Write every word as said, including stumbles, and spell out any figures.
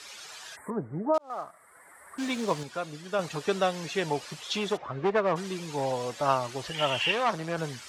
그러면 누가 흘린 겁니까? 민주당 접견 당시에 뭐 구치소 관계자가 흘린 거다고 생각하세요? 아니면은